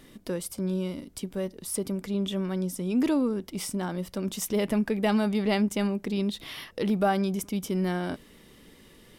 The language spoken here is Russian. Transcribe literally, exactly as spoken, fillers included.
То есть они, типа, с этим кринжем они заигрывают, и с нами в том числе, там, когда мы объявляем тему кринж, либо они действительно